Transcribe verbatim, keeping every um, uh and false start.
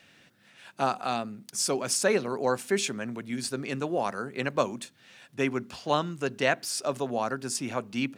Uh, um, so a sailor or a fisherman would use them in the water, in a boat. They would plumb the depths of the water to see how deep